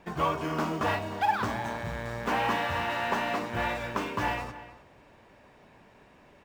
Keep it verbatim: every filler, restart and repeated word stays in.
Go do that.